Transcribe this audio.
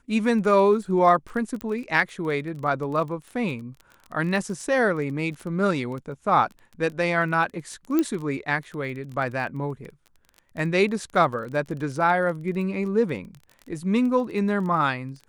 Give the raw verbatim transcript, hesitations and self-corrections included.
Even those who are principally actuated by the love of fame are necessarily made familiar with the thought that they are not exclusively actuated by that motive, and they discover that the desire of getting a living is mingled in their minds